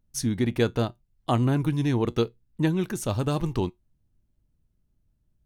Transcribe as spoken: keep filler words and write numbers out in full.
സ്വീകരിക്കാത്ത അണ്ണാൻകുഞ്ഞിനെ ഓർത്ത് ഞങ്ങൾക്ക് സഹതാപം തോന്നി.